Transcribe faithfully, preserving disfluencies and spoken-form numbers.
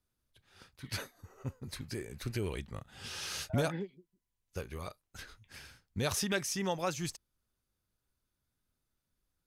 Tout, tout, est, tout est au rythme. Mer- ah, tu vois. Merci Maxime, embrasse Justine.